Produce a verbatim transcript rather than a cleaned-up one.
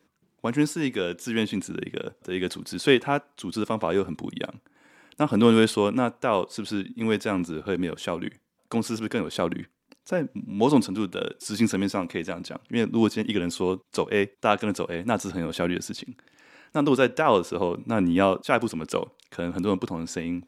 完全是一个自愿性质的一个的一个组织，所以它组织的方法又很不一样。那很多人就会说，那到是不是因为这样子会没有效率？公司是不是更有效率？在某种程度的执行层面上可以这样讲，因为如果今天一个人说走 A， 大家跟着走 A， 那这是很有效率的事情。那如果在 D A O 的时候，那你要下一步怎么走？可能很多人不同的声音，